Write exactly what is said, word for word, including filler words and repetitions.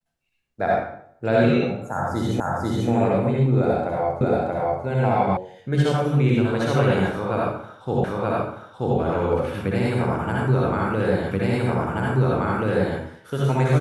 แบบเราอยู่สามสี่สามสี่ชั่วโมงเราก็ไม่เบื่อแต่ว่าเบื่อแต่ว่าเพื่อนเราไม่ชอบเครื่องบินเราไม่ชอบอะไรเงี้ยเขาแบบโหเขาแบบโหเราไปได้แบบน่าเบื่อมากเลยไปได้แบบน่าเบื่อมากเลยคือเขาไม่